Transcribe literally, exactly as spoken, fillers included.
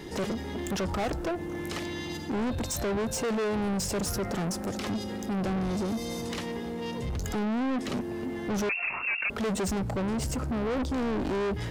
Джакарта и представители Министерства транспорта Индонезии. Они уже люди знакомы с технологией, и